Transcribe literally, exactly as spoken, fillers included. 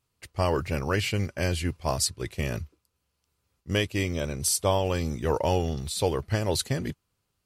power generation as you possibly can. Making and installing your own solar panels can be